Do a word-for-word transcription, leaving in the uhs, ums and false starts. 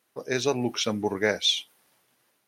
És el luxemburguès.